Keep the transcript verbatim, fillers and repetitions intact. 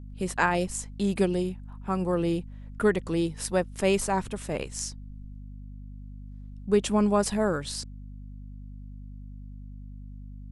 His eyes eagerly, hungrily, critically swept face after face. Which one was hers?